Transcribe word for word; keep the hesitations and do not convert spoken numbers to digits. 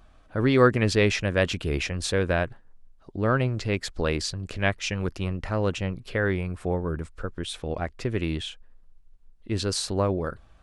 a reorganization of education so that learning takes place in connection with the intelligent carrying forward of purposeful activities is a slower,